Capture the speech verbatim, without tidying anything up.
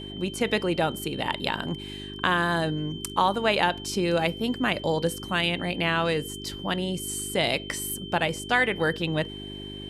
We typically don't see that young. Um, all the way up to, I think my oldest client right now is twenty-six, but I started working with